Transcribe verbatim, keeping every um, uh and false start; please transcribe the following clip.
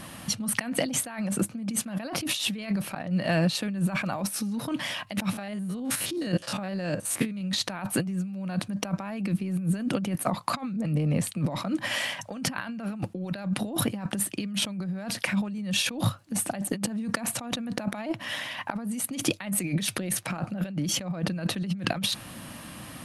Ich muss ganz ehrlich sagen, es ist mir diesmal relativ schwer gefallen, äh, schöne Sachen auszusuchen, einfach weil so viele tolle Streaming-Starts in diesem Monat mit dabei gewesen sind und jetzt auch kommen in den nächsten Wochen. Unter anderem Oderbruch, ihr habt es eben schon gehört, Caroline Schuch ist als Interviewgast heute mit dabei, aber sie ist nicht die einzige Gesprächspartnerin, die ich hier heute natürlich mit am Start